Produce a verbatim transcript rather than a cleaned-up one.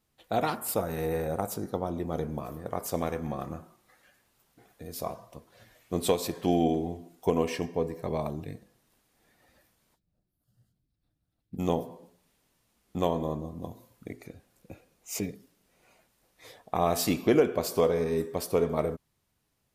La razza è razza di cavalli maremmani, razza maremmana, esatto. Non so se tu conosci un po' di cavalli. No, no, no, no, no. Ok. Sì. Ah sì, quello è il pastore, il pastore maremmano.